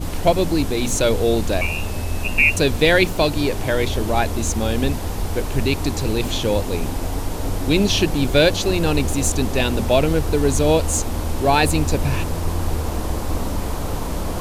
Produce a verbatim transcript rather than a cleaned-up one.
probably be so all day. So very foggy at Perisher right this moment, but predicted to lift shortly. Winds should be virtually non-existent down the bottom of the resorts, rising to perhaps